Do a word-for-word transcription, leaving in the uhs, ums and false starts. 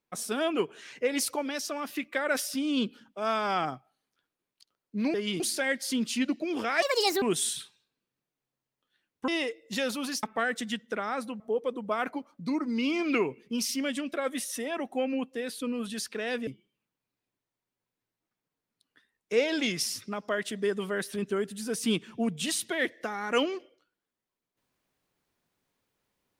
passando, eles começam a ficar assim, ah, num certo sentido, com raiva de Jesus. Porque Jesus está na parte de trás do popa do barco, dormindo em cima de um travesseiro, como o texto nos descreve. Eles, na parte B do verso trinta e oito, diz assim, o despertaram